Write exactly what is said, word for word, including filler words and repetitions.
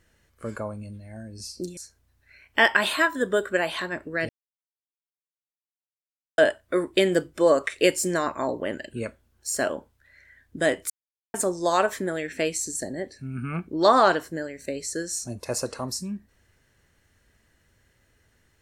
for going in there. Is yes. I have the book, but I haven't read it. Uh, in the book, it's not all women. Yep. So, but it has a lot of familiar faces in it. Mm-hmm. A lot of familiar faces. And Tessa Thompson?